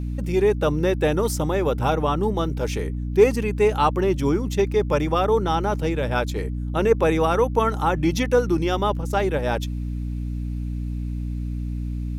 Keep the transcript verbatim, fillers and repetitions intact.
ધીરે તમને તેનો સમય વધારવાનું મન થશે. તે જ રીતે આપણે જોયું છે કે પરિવારો નાના થઈ રહ્યા છે અને પરિવારો પણ આ ડિજિટલ દુનિયામાં ફસાઈ રહ્યા છે.